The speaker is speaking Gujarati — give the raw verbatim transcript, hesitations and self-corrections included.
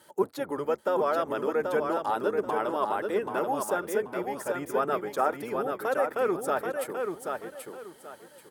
ઉચ્ચ ગુણવત્તાવાળા મનોરંજનનો આનંદ માણવા માટે નવું સેમસંગ ટીવી ખરીદવાના વિચારથી હું ખરેખર ઉત્સાહિત છું.